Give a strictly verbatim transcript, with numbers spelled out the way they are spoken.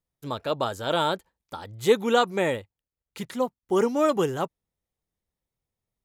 म्हाका बाजारांत ताज्जे गुलाब मेळ्ळे. कितलो परमळ भल्ला